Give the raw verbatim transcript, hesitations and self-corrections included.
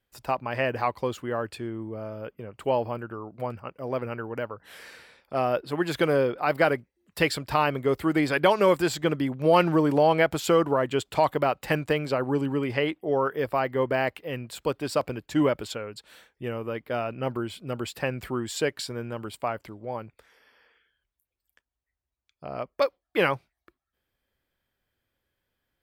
the top of my head how close we are to uh, you know twelve hundred or eleven hundred, whatever. Uh, so we're just gonna. I've got to take some time and go through these. I don't know if this is going to be one really long episode where I just talk about ten things I really, really hate, or if I go back and split this up into two episodes, you know, like uh, numbers, numbers ten through six and then numbers five through one. Uh, but, you know,